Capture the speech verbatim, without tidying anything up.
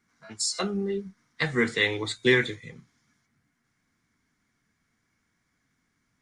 And suddenly everything was clear to him.